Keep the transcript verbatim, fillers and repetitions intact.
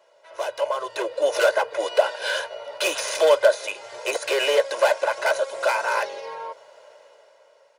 Vai tomar no teu cu, filha da puta. Que foda-se. Esqueleto vai pra casa do caralho.